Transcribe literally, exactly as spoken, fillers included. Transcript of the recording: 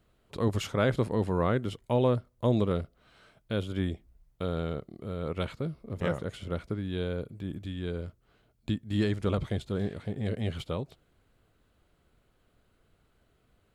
overschrijft of override dus alle andere S drie uh, uh, rechten, vijfde ja. access rechten, die, uh, die, die, uh, die, die je eventueel hebt geïnstalleerd, ingesteld.